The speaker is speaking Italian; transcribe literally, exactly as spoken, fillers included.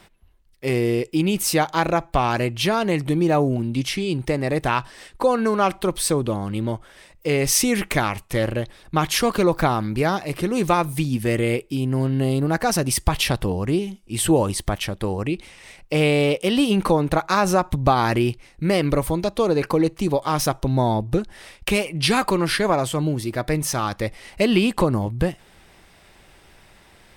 eh, inizia a rappare già nel duemilaundici in tenera età con un altro pseudonimo, eh, Sir Carter, ma ciò che lo cambia è che lui va a vivere in, un, in una casa di spacciatori, i suoi spacciatori, e, e lì incontra ASAP Bari, membro fondatore del collettivo ASAP Mob, che già conosceva la sua musica, pensate, e lì conobbe